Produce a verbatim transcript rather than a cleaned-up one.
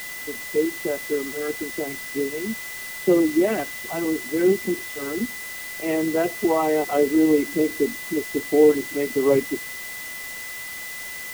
the States after American Thanksgiving. So, yes, I was very concerned, and that's why I really think that Mister Ford has made the right decision.